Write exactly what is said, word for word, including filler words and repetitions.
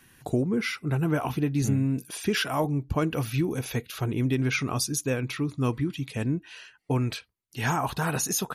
komisch. Und dann haben wir auch wieder diesen hm. Fischaugen-Point-of-View-Effekt von ihm, den wir schon aus Is There in Truth No Beauty kennen. Und ja, auch da, das ist so